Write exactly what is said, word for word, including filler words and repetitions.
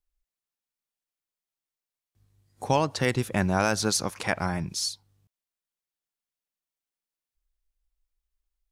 Qualitative analysis of cations.